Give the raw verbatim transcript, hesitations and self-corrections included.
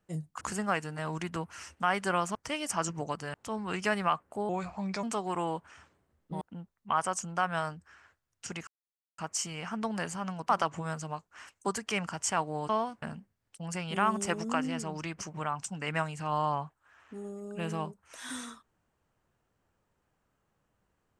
네, 그 생각이 드네요. 우리도 나이 들어서 되게 자주 보거든. 좀 의견이 맞고 오, 환경, 환경적으로 음, 어, 음, 맞아준다면 둘이 같이 한 동네에서 사는 것도 하다 보면서 막 보드게임 같이 하고 어, 동생이랑 제부까지 해서 음, 우리 부부랑 총 네명이서 그래서 음,